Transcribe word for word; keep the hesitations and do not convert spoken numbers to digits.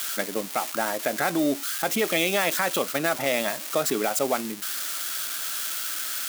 อาจจะโดนปรับได้แต่ถ้าดูถ้าเทียบกันง่ายๆค่าจดไม่น่าแพงอ่ะก็เสียเวลาสักวันนึง